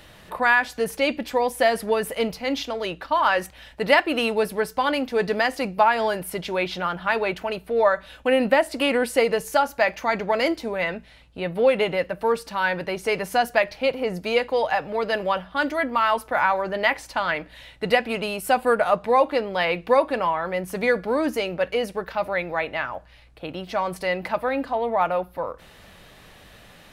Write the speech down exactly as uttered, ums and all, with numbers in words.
Crash the State Patrol says was intentionally caused. The deputy was responding to a domestic violence situation on Highway twenty-four when investigators say the suspect tried to run into him. He avoided it the first time, but they say the suspect hit his vehicle at more than one hundred miles per hour the next time. The deputy suffered a broken leg, broken arm, and severe bruising, but is recovering right now. Katie Johnston covering Colorado First.